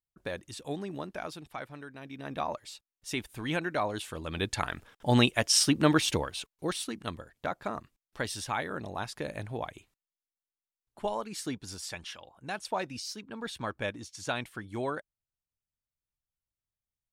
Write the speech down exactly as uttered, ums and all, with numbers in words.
bed is only one thousand five hundred ninety-nine dollars. Save three hundred dollars for a limited time, only at Sleep Number stores or sleep number dot com. Prices higher in Alaska and Hawaii. Quality sleep is essential, and that's why the Sleep Number Smart Bed is designed for your